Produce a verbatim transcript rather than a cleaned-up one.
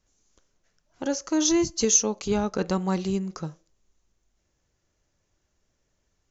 расскажи стишок ягода малинка